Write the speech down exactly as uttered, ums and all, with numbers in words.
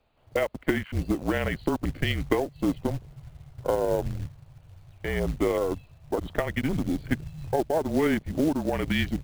applications that ran a serpentine belt system. Um, and uh, I'll just kind of get into this. Oh, by the way, if you order one of these,